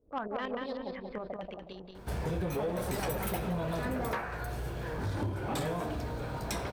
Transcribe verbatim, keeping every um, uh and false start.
ก่อนหน้านี้ยังทำตัวปกติดี